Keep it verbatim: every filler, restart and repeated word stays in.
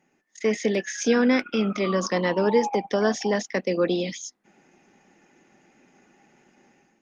Se selecciona entre los ganadores de todas las categorías.